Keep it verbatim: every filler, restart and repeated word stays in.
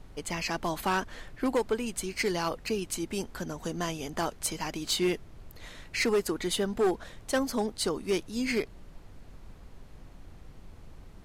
加沙爆发，如果不立即治疗，这一疾病可能会蔓延到其他地区。世卫组织宣布，将从九月一日